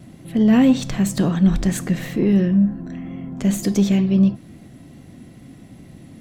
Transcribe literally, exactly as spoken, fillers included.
Vielleicht hast du auch noch das Gefühl, dass du dich ein wenig